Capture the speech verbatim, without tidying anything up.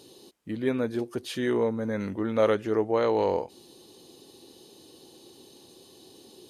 Елена Жылкычиева менен Гүлнара Жоробаева.